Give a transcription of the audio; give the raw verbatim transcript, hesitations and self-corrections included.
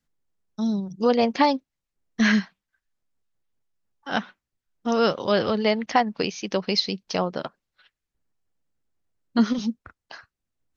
嗯，我连看啊，我我我连看鬼戏都会睡觉的。